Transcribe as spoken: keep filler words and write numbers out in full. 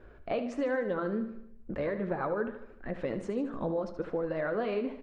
Eggs there are none. They are devoured, I fancy, almost before they are laid.